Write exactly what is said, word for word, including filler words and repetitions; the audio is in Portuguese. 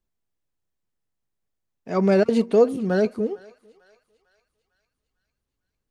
É o melhor de todos, melhor que um?